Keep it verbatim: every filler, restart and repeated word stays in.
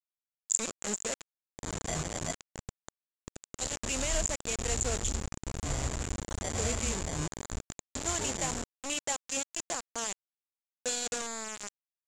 El primero saqué tres ocho. No, ni tan, ni tan bien ni tan mal. Pero